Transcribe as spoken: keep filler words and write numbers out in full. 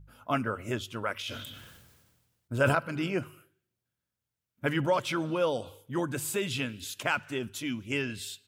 under his direction. Has that happened to you? Have you brought your will, your decisions captive to his